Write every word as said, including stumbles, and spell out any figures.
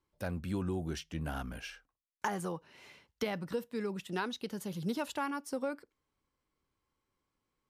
dann biologisch dynamisch? Also, der Begriff biologisch dynamisch geht tatsächlich nicht auf Steiner zurück.